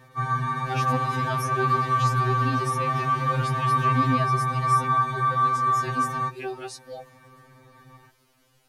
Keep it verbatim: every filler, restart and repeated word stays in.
Чтобы финансовый и экономический кризис и темповое распространение заставили самого опытных специалистов мира врасплох.